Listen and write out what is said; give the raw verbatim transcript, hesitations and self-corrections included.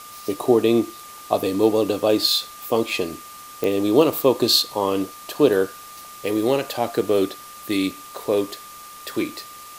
recording of a mobile device function. And we want to focus on Twitter, and we want to talk about the quote tweet.